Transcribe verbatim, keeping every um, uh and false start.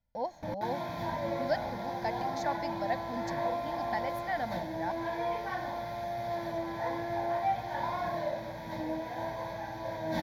ಓಹೋ, ಇವತ್ತು ಕಟಿಂಗ್ ಶಾಪಿಗೆ ಬರಕ್ ಮುಂಚೆ ನೀವು ತಲೆ ಸ್ನಾನ ಮಾಡಿದ್ರಾ?